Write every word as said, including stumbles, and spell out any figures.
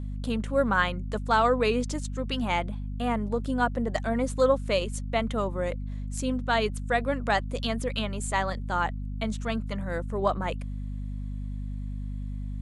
came to her mind, the flower raised its drooping head, and, looking up into the earnest little face bent over it, seemed by its fragrant breath to answer Annie's silent thought, and strengthen her for what might come.